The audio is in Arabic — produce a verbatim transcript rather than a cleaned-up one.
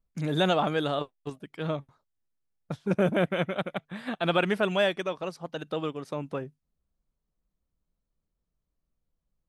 اللي انا بعملها قصدك، اه. انا برميه في الميه كده وخلاص، احط عليه التوابل، كل سنه وأنت طيب.